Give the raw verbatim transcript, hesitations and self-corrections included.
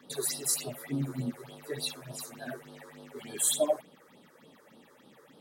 L'association féminine d'éducation nationale et le centre